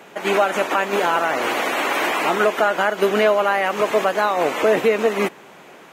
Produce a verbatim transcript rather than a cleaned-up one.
दीवार से पानी आ रहा है, हम लोग का घर डूबने वाला है, हम लोग को बचाओ।